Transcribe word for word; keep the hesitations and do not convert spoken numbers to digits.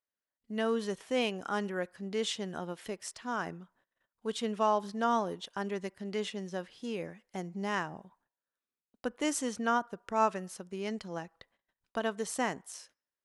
knows a thing under a condition of a fixed time, which involves knowledge under the conditions of here and now. But this is not the province of the intellect, but of the sense,